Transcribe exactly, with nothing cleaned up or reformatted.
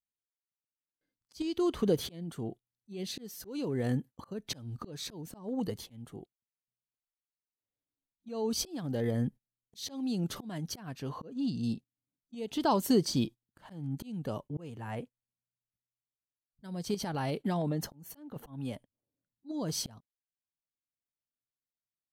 基督徒的天主也是所有人和整个受造物的天主。有信仰的人，生命充满价值和意义，也知道自己肯定的未来。那么接下来，让我们从三个方面默想。